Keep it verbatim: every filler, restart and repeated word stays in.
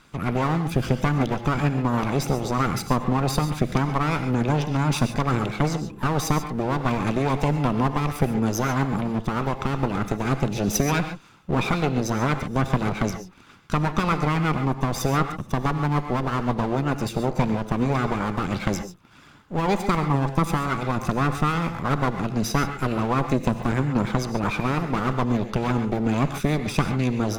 اليوم في ختام اللقاء مع رئيس الوزراء سكوت موريسون في كامبرا أن لجنة شكلها الحزب أوصت بوضع آلية للنظر في المزاعم المتعلقة بالاعتداءات الجنسية وحل النزاعات داخل الحزب. كما قال جراينر أن التوصيات تضمنت وضع مدونة سلوك وطنية بأعضاء الحزب، ويذكر أنه ارتفع إلى ثلاثة عدد النساء اللواتي تتهمن حزب الأحرار بعدم القيام بما يكفي بشأن